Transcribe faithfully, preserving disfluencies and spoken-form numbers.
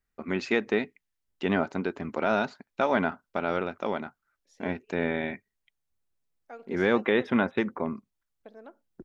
dos mil siete, tiene bastantes temporadas. Está buena, para verla, está buena. Sí, y Este, aunque y sea veo que es una sitcom. ¿perdona?